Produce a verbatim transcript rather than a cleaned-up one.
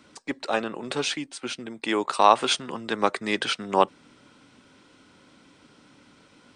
Es gibt einen Unterschied zwischen dem geografischen und dem magnetischen Norden.